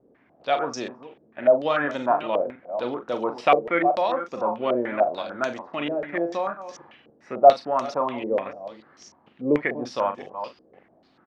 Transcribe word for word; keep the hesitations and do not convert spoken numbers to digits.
That was it. And they weren't even that low. They were, they were sub thirty-five, but they weren't even that low. Maybe twenty-eight P S I. So that's why I'm telling you guys, look at your cycle.